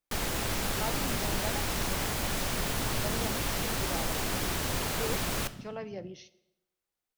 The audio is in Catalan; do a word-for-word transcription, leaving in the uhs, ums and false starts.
Jo l'havia vist